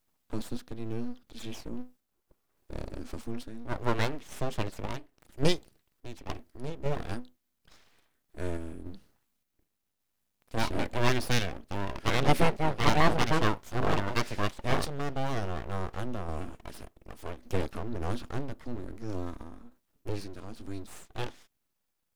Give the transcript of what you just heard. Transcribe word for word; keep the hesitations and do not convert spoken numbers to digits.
og så skal de ned de sidste uge øh, for fuldtræning. Hvor, hvor mange fortsætter til dig? Ni. Ni til dig? Ni bor, ja. Øh, ja, det var ikke sådan, der var rigtig godt. Det er ikke så meget bare, når andre, altså når folk gider komme, men også andre komikere gider at vise interesse for ens. Ja.